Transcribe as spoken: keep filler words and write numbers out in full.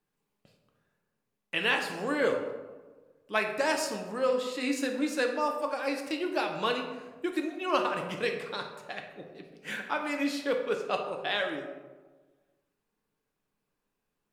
And that's real. Like, that's some real shit. He said, we said, motherfucker, Ice-T, you got money. You can, you know how to get in contact with me. I mean, this shit was hilarious.